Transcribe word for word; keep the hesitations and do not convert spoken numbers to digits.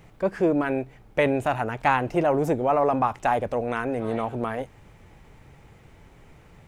ก็คือมันเป็นสถานการณ์ที่เรารู้สึกว่าเราลำบากใจกับตรงนั้นอย่างนี้เนาะคุณไม้